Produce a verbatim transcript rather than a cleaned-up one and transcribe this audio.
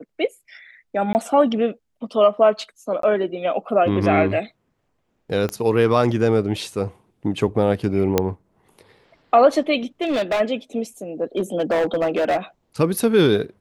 baktık biz. Ya masal gibi fotoğraflar çıktı sana, öyle diyeyim ya, o kadar Hı hı. güzeldi. Evet, oraya ben gidemedim işte. Çok merak ediyorum ama. Alaçatı'ya gittin mi? Bence gitmişsindir İzmir'de olduğuna göre. Tabii tabii.